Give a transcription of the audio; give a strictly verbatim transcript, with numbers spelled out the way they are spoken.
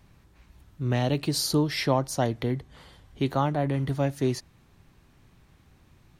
Marek is so short-sighted he can't identify faces.